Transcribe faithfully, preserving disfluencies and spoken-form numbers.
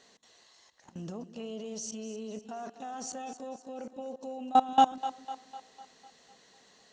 Cuando quieres ir pa' casa, cocor poco más.